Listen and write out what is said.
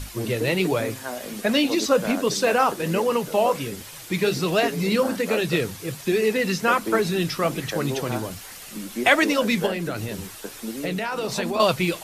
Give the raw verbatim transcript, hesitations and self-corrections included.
weekend anyway. And then you just let people set up, and no one will fault you. Because the you know what they're going to do? If, the, if it is not President Trump in twenty twenty-one, everything will be blamed on him. And now they'll say, well, if he